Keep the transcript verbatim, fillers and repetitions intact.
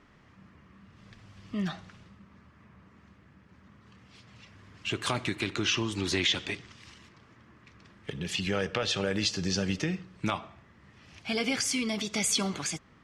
Non. Je crains que quelque chose nous ait échappé. Elle ne figurait pas sur la liste des invités ? Non. Elle avait reçu une invitation pour cette...